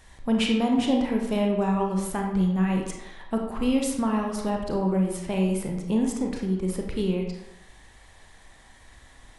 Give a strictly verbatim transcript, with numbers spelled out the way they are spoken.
When she mentioned her farewell of Sunday night, a queer smile swept over his face and instantly disappeared.